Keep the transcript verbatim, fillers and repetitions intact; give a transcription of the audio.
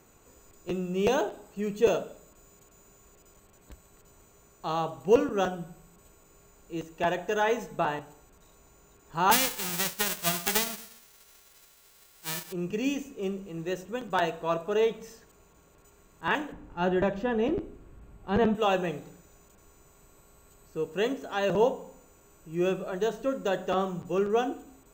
In near future, a bull run is characterized by high investor confidence and increase in investment by corporates and a reduction in unemployment. So friends, I hope you have understood the term bull run.